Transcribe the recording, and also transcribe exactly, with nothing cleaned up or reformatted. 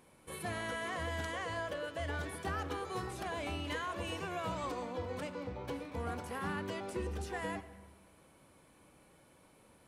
Sound of an unstoppable train, I'll either own it or I'm tied there to the track.